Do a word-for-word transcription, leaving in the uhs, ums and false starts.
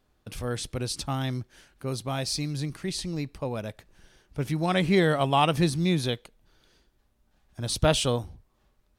at first, but as time goes by, seems increasingly poetic. But if you want to hear a lot of his music and a special